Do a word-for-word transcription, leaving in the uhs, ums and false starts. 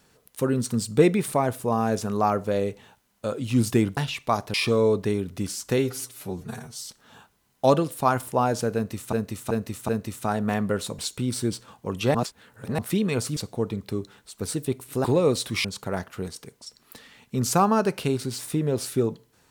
For instance, baby fireflies and larvae uh, use their flash pattern to show their distastefulness. Adult fireflies identify, identify, identify members of species or genus, and females according to specific close to characteristics. In some other cases, females feel